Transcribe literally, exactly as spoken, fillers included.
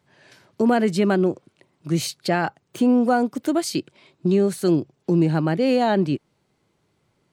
生まれ島のぐしちゃティングワンくつばしニュースン海浜レイアンリ